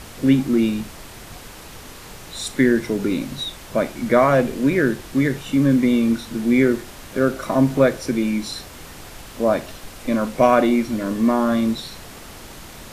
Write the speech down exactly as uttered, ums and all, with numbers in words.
completely spiritual beings. Like God, we are we are human beings. We are there are complexities like in our bodies and our minds